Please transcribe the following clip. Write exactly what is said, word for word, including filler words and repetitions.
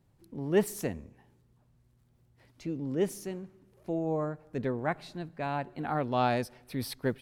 listen, to listen for the direction of God in our lives through Scripture.